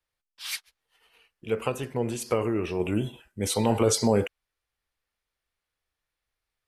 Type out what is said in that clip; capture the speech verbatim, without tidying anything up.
Il a pratiquement disparu aujourd'hui, mais son emplacement est